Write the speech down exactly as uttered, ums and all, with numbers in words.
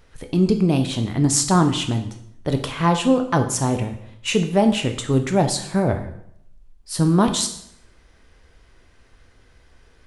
with indignation and astonishment that a casual outsider should venture to address her. So much